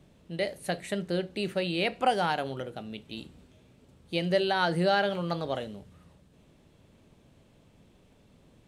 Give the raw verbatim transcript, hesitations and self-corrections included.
Section thirty five A പ്രകാരമുള്ളൊരു committee എന്തെല്ലാം അധികാരങ്ങളുണ്ടെന്ന് പറയുന്നു.